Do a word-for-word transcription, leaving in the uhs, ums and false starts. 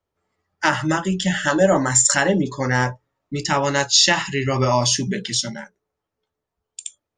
احمقی که همه را مسخره میکند میتواند شهری را به آشوب بکشاند.